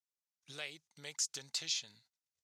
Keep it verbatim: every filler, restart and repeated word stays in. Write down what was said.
Late makes dentition.